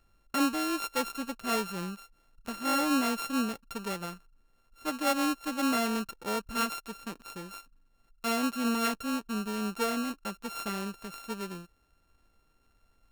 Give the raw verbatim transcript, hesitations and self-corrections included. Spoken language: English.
On these festive occasions, the whole nation met together, forgetting for the moment all past differences, and uniting in the enjoyment of the same festivities.